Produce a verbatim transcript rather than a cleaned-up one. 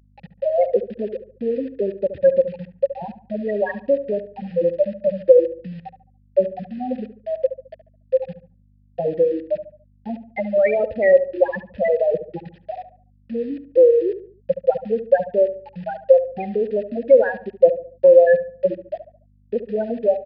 It's because it truly is the perfect happiness, and your life is just amazing from day to night. There's something I just and L'Oreal Paris Last Paradise Sunset. Team is the fluffy dresses and budget, and these look make your lashes look fuller and thicker. This really gets